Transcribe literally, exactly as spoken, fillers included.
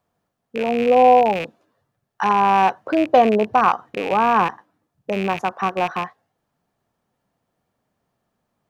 โล่ง ๆ อ่า เพิ่งเป็นหรือเปล่า? หรือว่าเป็นมาสักพักแล้วคะ?